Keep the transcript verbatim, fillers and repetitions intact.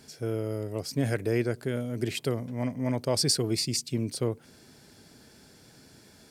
vlastně hrdý, tak když to, ono, ono to asi souvisí s tím, co